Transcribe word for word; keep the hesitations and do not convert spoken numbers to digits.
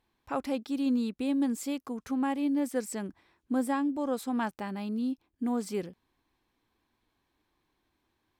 फावथायगिरिनि बे मोनसे गौथुमारि नोजोरजों मोजां बर समाज दानायनि नजिर.